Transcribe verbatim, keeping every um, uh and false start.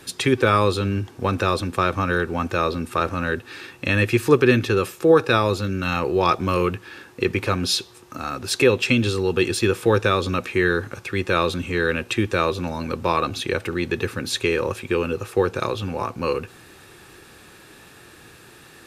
It's two thousand, one thousand five hundred, one thousand five hundred, and if you flip it into the four thousand uh, watt mode, it becomes uh, the scale changes a little bit. You see the four thousand up here, a three thousand here, and a two thousand along the bottom. So you have to read the different scale if you go into the four thousand watt mode.